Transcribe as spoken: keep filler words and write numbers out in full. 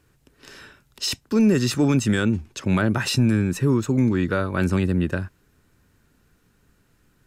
십 분 내지 십오 분 지면 정말 맛있는 새우 소금구이가 완성이 됩니다.